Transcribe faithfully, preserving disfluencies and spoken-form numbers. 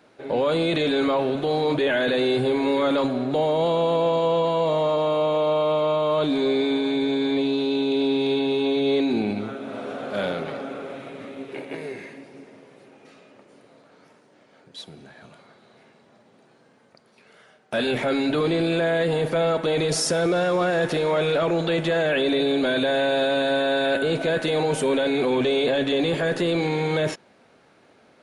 غير المغضوب عليهم ولا الضالين آمين. بسم الله الحمد لله فاطر السماوات والأرض جاعل الملائكة رسلا أولي أجنحة مثل